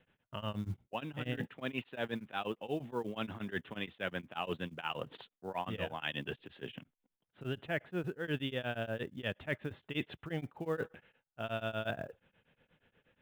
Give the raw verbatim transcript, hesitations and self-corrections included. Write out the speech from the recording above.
Um, one hundred twenty-seven thousand, over one hundred twenty-seven thousand ballots were on yeah. the line in this decision. So the Texas, or the, uh, yeah, Texas State Supreme Court uh,